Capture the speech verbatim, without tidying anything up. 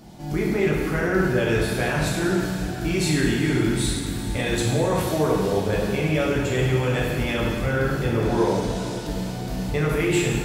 We've made a printer that is faster, easier to use, and is more affordable than any other genuine F D M printer in the world. Innovation